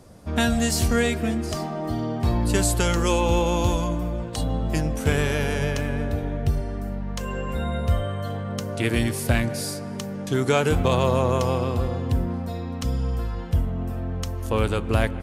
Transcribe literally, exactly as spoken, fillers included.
And this fragrance, just a rose in prayer, giving thanks to God above for the black